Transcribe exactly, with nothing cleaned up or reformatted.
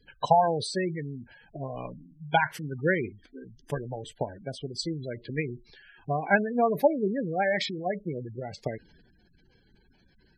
Carl Sagan uh, back from the grave for the most part. That's what it seems like to me. Uh, and you know, the funny thing is, I actually like Neil deGrasse Tyson.